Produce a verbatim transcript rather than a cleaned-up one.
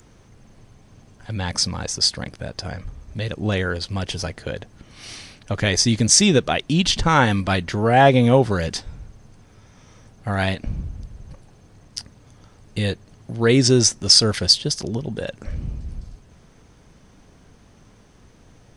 I maximized the strength that time. Made it layer as much as I could. Okay, so you can see that by each time, by dragging over it, all right, it raises the surface just a little bit.